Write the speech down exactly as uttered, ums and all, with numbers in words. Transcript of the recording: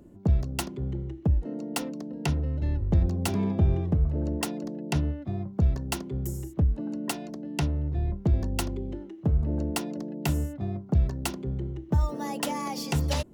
Oh my gosh, it's